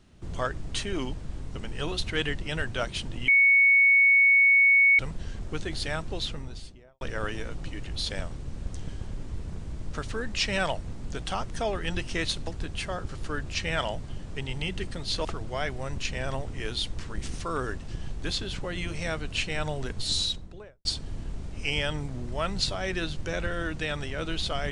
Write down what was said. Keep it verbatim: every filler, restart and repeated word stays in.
part two of an illustrated introduction to ecosystem with examples from the Seattle area of Puget Sound. Preferred channel. The top color indicates the chart preferred channel, and you need to consult for why one channel is preferred. This is where you have a channel that splits and one side is better than the other side